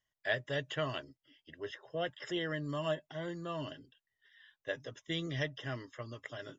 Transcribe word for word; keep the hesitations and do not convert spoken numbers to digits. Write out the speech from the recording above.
At that time it was quite clear in my own mind that the thing had come from the planet